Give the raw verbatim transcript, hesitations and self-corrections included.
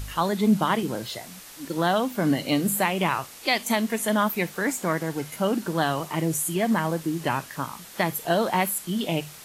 Collagen Body Lotion. Glow from the inside out. Get ten percent off your first order with code GLOW at osea malibu dot com. That's O S E A